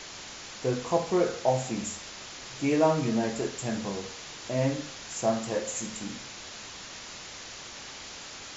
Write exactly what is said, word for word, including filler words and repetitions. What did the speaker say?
the corporate office, Geylang United Temple, and Suntec City.